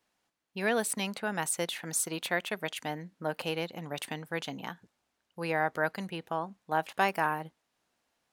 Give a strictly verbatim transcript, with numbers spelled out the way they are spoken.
You are listening to a message from City Church of Richmond, located in Richmond, Virginia. We are a broken people, loved by God,